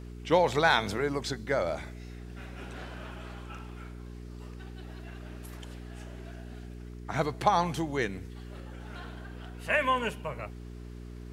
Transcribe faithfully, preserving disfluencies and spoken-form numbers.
George Lansbury looks a goer. I have a pound to win. Shame on this bugger.